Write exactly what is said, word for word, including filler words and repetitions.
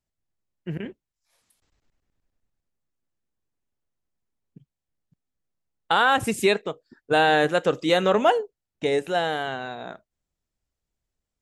Ujú. Ah, sí, cierto. La, es la tortilla normal, que es la...